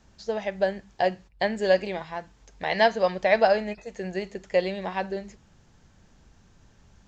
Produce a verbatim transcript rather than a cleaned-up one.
بس أنا بحب أن- أج- انزل اجري مع حد، مع انها بتبقى متعبة قوي ان انت تنزلي تتكلمي مع حد وانت